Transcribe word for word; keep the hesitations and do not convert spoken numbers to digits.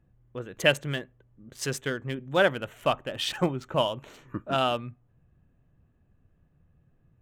was it Testament, Sister, New, whatever the fuck that show was called. um,